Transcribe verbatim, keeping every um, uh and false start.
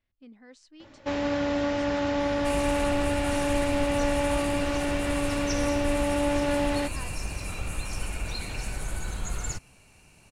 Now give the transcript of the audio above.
In her suite.